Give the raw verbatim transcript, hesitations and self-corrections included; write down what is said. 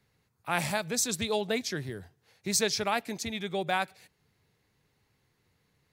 I have, this is the old nature here. He said, should I continue to go back